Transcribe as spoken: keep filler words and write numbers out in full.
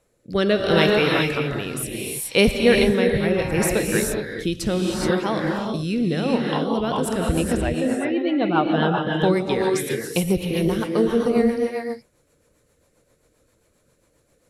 One of my favorite companies. If you're in my private Facebook group, Ketone Your Health, you know all about this company because I've been raving about them for years. And if you're not over there,